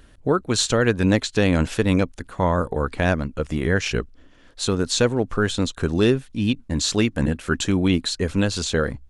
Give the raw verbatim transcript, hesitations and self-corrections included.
Work was started the next day on fitting up the car or cabin of the airship so that several persons could live, eat, and sleep in it for two weeks if necessary.